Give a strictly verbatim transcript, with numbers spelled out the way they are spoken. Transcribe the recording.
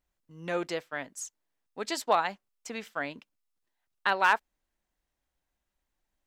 No difference. Which is why, to be frank, I laughed